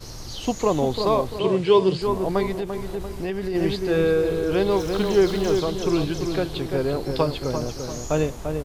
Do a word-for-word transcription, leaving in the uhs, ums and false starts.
Supra'nın olsa turuncu alırsın ama gidip ne bileyim işte Renault Clio'ya biniyorsan turuncu dikkat çeker ya, utanç kaynağı. Hani hani